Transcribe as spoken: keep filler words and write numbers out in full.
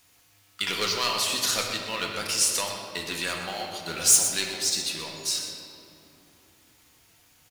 Il rejoint ensuite rapidement le Pakistan et devient membre de l'Assemblée constituante.